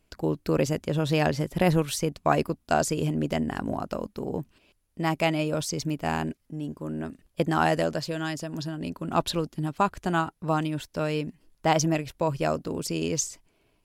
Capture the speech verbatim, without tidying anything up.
kulttuuriset ja sosiaaliset resurssit vaikuttaa siihen, miten nämä muotoutuu. Nämäkään ei ole siis mitään, niin kuin, että nämä ajateltaisiin jonain semmoisena niin kuin absoluuttisena faktana, vaan just toi, tämä esimerkiksi pohjautuu siis